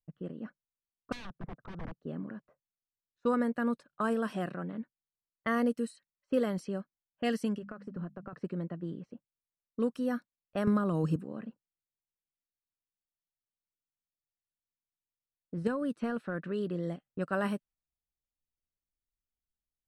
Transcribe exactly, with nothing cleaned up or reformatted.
kirja. Kaoottiset kaverikiemurat. Suomentanut Aila Herronen. Äänitys Silensio, Helsinki kaksituhattakaksikymmentäviisi. Lukija Emma Louhivuori. Zoe Telford Reedille, joka lähetti